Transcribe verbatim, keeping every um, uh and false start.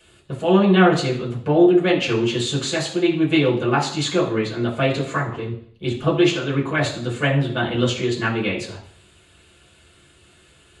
The following narrative of the bold adventure which has successfully revealed the last discoveries and the fate of Franklin is published at the request of the friends of that illustrious navigator.